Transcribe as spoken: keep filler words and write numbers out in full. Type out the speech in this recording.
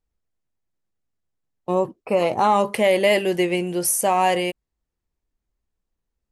Ok, ah ok, lei lo deve indossare.